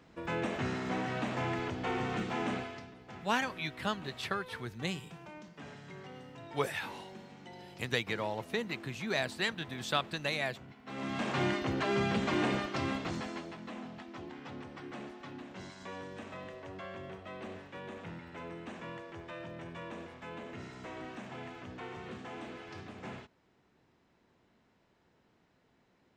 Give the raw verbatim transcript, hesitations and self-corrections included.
Why don't you come to church with me? Well, and they get all offended because you ask them to do something, they ask.